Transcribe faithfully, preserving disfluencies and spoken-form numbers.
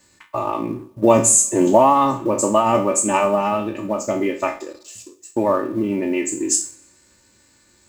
um, what's in law, what's allowed, what's not allowed, and what's going to be effective for meeting the needs of these